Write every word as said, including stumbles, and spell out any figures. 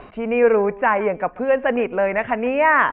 ที่นี่รู้ใจอย่างกับเพื่อนสนิทเลยนะคะเนี่ย